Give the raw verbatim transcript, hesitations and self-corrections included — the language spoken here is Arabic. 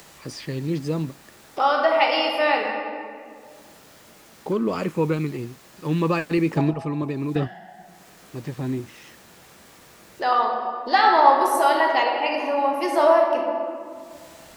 بس شايلنيش ذنبك. اه ده حقيقي فعلا. كله عارف هو بيعمل ايه، هم بقى ليه بيكملوا في اللي هم بيعملوه ده؟ ما تفهميش. اه لا، ما هو بص اقول لك على حاجه، هو في ظواهر كده